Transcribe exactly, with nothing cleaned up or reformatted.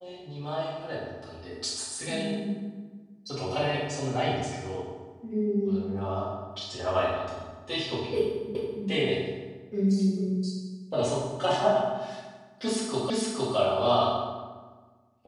え、にまん円ぐらいだったんで、ちょっとさすがに、うん。ちょっとお金そんなないんですけど、うこーん。れはちょっとやばいなと思って飛行機に乗っうん。て、うんうんうん。ただそっから、クスコクスコからは